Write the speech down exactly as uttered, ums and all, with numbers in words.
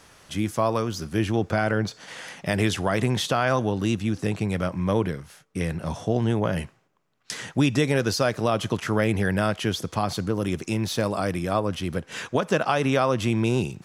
He follows, the visual patterns, and his writing style will leave you thinking about motive in a whole new way. We dig into the psychological terrain here, not just the possibility of incel ideology, but what that ideology means